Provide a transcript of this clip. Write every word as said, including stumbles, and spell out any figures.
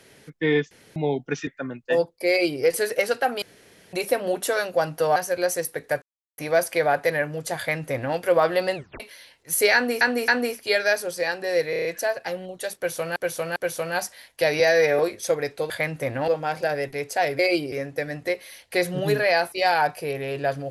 que es como precisamente. Ok, eso, es, eso también dice mucho en cuanto a ser las expectativas que va a tener mucha gente, ¿no? Probablemente sean de, sean de, sean de izquierdas o sean de derechas, hay muchas personas, personas, personas que a día de hoy, sobre todo gente, ¿no? Más la derecha, evidentemente, que es muy reacia a que las mujeres